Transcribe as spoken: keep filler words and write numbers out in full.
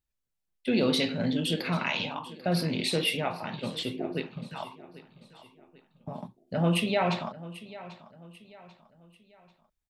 就有一些可能就是抗癌药，但是你社区药房这种是不会碰到的。哦，然后去药厂，然后去药厂，然后去药厂，然后去药厂。